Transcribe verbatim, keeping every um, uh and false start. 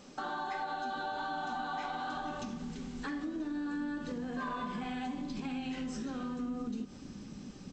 Another head hangs slowly.